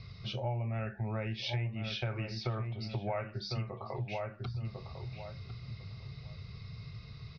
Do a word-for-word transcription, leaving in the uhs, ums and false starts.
The All-American Ray Shady Shelley served as the wide receiver coach.